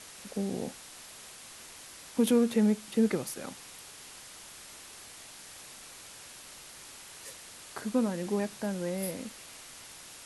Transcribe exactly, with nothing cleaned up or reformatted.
오, 그저 재밌, 재밌게 봤어요. 그건 아니고 약간 왜